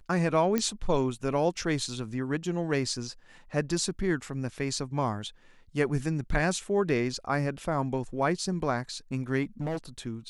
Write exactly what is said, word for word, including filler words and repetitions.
I had always supposed that all traces of the original races had disappeared from the face of Mars, yet within the past four days I had found both whites and blacks in great multitudes.